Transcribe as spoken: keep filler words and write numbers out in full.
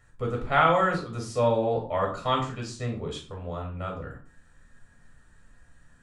but the powers of the soul are contradistinguished from one another.